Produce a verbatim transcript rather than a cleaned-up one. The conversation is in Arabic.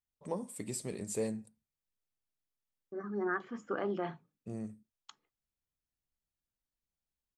عظمة في جسم الإنسان؟ لا، انا عارفه السؤال ده. مم.